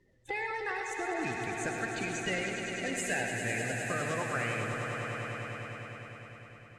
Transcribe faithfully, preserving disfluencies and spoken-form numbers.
Fairly nice little week, except for Tuesday and Saturday, for a little rain.